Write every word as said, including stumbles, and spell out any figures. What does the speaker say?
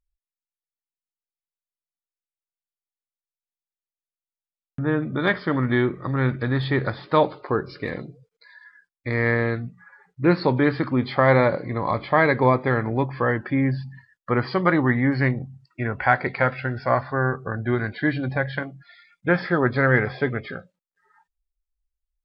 And then the next thing I'm going to do, I'm going to initiate a stealth port scan. And this will basically try to, you know, I'll try to go out there and look for I Ps. But if somebody were using, you know, packet capturing software or doing intrusion detection, this here would generate a signature.